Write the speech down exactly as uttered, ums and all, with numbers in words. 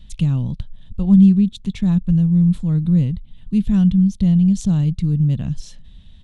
scowled, but when he reached the trap in the room floor grid, we found him standing aside to admit us.